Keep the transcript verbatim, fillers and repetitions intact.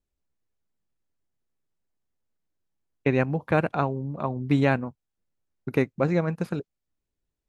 Querían buscar a un, a un villano, porque básicamente se le-